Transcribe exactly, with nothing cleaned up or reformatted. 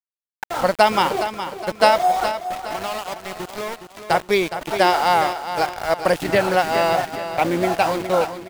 Pertama, tetap menolak Omnibus Law, tapi kita uh, Presiden uh, kami minta untuk